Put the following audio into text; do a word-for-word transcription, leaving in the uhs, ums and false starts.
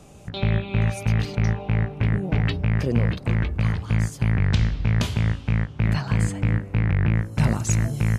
trenutku talasanja. Talasanje. Talasanje.